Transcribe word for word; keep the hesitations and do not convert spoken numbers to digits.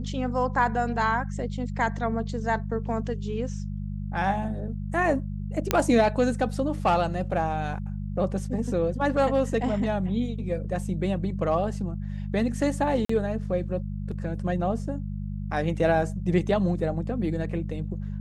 tinha voltado a andar, que você tinha ficado traumatizado por conta disso. Ah, é, é tipo assim, há coisas que a pessoa não fala, né, pra, pra outras pessoas. Mas pra você, que é minha amiga, assim, bem, bem próxima, vendo que você saiu, né, foi pro outro canto. Mas, nossa, a gente era, se divertia muito, era muito amigo naquele tempo.